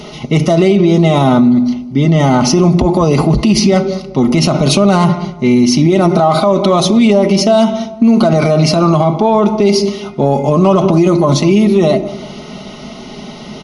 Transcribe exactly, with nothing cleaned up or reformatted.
Esta ley viene a, viene a hacer un poco de justicia, porque esas personas, eh, si bien han trabajado toda su vida, quizás nunca le realizaron los aportes o, o no los pudieron conseguir. Eh,